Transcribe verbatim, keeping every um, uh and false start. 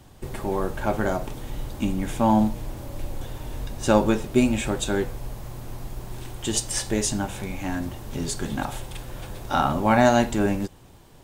or covered up in your foam. So with it being a short sword, just space enough for your hand is good enough. Uh, what I like doing is